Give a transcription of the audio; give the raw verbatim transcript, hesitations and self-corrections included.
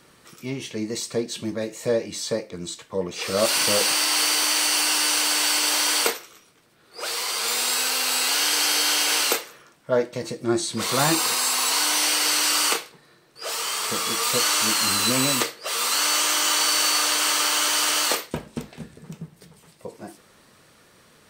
Usually this takes me about thirty seconds to polish it up, but right, get it nice and black. So it's absolutely ringing. Put that